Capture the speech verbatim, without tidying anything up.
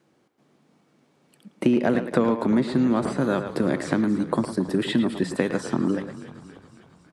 The Electoral Commission was set up to examine the constitution of the State Assembly.